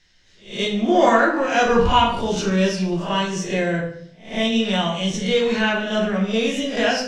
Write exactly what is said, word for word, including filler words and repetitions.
In more, wherever pop culture is, you will find us there hanging out. And today we have another amazing guest.